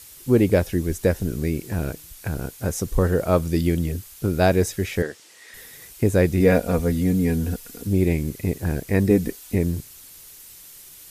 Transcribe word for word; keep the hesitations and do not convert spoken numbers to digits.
Woody Guthrie was definitely uh, uh, a supporter of the union. That is for sure. His idea of a union meeting uh, ended in